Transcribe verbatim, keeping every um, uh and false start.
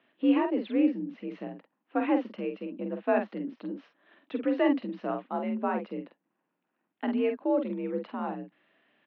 He had his reasons, he said, for hesitating in the first instance to present himself uninvited, and he accordingly retired.